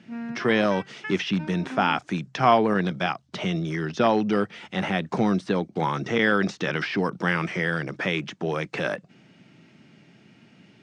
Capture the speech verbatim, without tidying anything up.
trail if she'd been five feet taller and about ten years older and had corn silk blonde hair instead of short brown hair and a page boy cut.